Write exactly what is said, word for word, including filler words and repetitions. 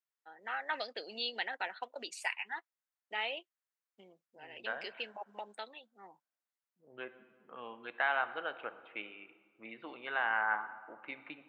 nó nó vẫn tự nhiên mà nó gọi là không có bị sạn á. Đấy. Ừ, gọi là giống kiểu phim bom bom tấn ấy. Ờ. Người uh, người ta làm rất là chuẩn, vì ví dụ như là bộ phim kinh